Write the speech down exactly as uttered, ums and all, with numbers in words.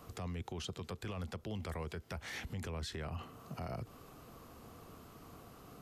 tammikuussa tuota tilannetta puntaroit, että minkälaisia ää,